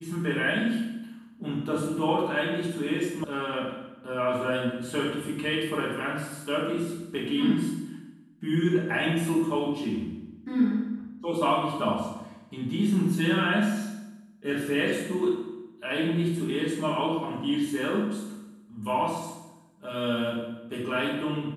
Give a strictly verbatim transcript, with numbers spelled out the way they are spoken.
diesem Bereich und dass du dort eigentlich zuerst äh, also ein Certificate for Advanced Studies beginnst für Einzelcoaching. Mhm. So sage ich das. In diesem C A S erfährst du eigentlich zuerst mal auch an dir selbst, was äh, Begleitung